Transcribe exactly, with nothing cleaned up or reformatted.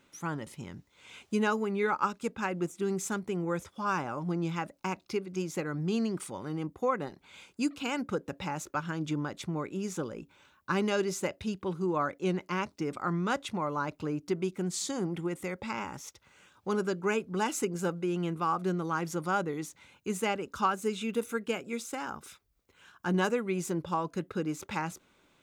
front of him. You know, when you're occupied with doing something worthwhile, when you have activities that are meaningful and important, you can put the past behind you much more easily. I notice that people who are inactive are much more likely to be consumed with their past. One of the great blessings of being involved in the lives of others is that it causes you to forget yourself. Another reason Paul could put his past